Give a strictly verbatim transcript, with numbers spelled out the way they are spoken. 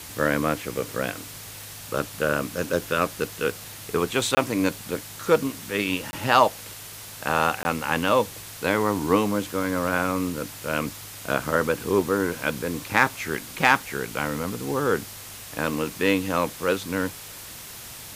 very much of a friend. But um, they, they felt that uh, it was just something that, that couldn't be helped. Uh, and I know there were rumors going around that um, uh, Herbert Hoover had been captured, captured, I remember the word, and was being held prisoner